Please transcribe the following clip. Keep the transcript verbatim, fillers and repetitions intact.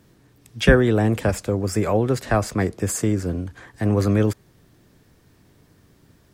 Jerry Lancaster was the oldest housemate this season and was a middle